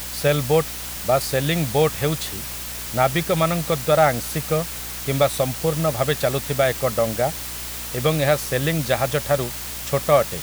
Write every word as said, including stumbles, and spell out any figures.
Sailboat बा sailing boat हेउछि नाविकମାନଙ୍କ द्वारा आंशिक किंबा संपूर्ण भावे चालुथिबा एक डंगा एवं यह सेलिंग जहाज ठारू छोट अटे।